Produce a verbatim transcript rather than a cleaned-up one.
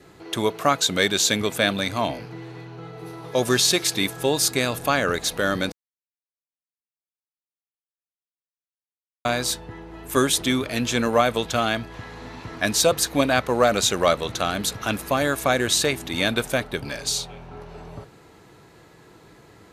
to approximate a single-family home. Over sixty full-scale fire experiments. First due engine arrival time and subsequent apparatus arrival times on firefighter safety and effectiveness.